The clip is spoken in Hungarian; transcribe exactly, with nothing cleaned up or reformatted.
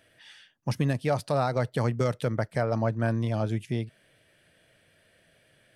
Most mindenki azt találgatja, hogy börtönbe kell majd menni az ügyvéd.